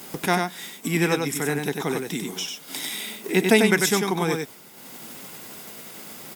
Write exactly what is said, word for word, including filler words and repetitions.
y de los diferentes colectivos. Esta inversión, como decía,